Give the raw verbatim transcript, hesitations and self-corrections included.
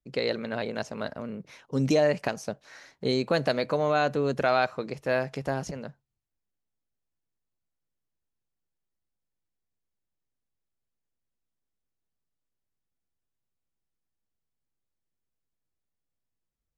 que hay al menos hay una semana, un, un día de descanso. Y cuéntame, ¿cómo va tu trabajo? ¿Qué estás, qué estás haciendo?